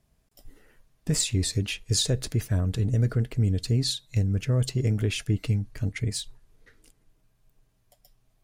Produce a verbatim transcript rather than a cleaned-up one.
This usage is said to be found in immigrant communities in majority English-speaking countries.